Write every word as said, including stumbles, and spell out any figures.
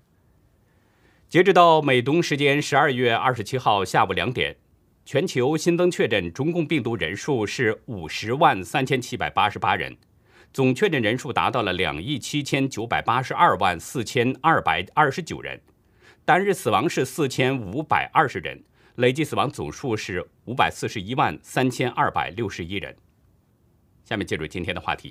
截止到美东时间十二月二十七号下午两点，全球新增确诊中共病毒人数是五十万三千七百八十八人，总确诊人数达到了两亿七千九百八十二万四千二百二十九人，单日死亡是四千五百二十人，累计死亡总数是五百四十一万三千二百六十一人。下面进入今天的话题。